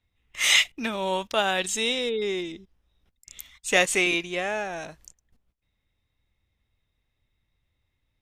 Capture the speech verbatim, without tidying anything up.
No, parce. Sea seria.